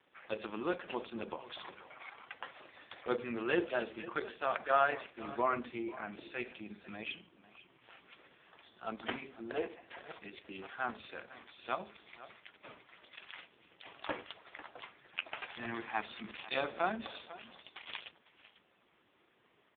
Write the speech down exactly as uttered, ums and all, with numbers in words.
Let's have a look at what's in the box. Opening the lid, there's the quick start guide, the warranty and safety information. Underneath the lid is the handset itself. Then we have some earphones.